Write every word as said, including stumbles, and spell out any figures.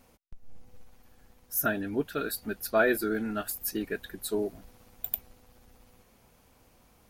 Seine Mutter ist mit zwei Söhnen nach Szeged gezogen.